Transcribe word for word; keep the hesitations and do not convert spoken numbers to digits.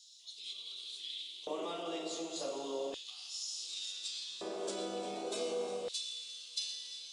Hermano, dense un saludo.